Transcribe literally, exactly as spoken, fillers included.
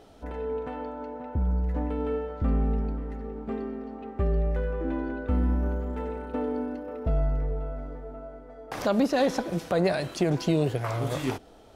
Tapi saya banyak cium-cium sekarang.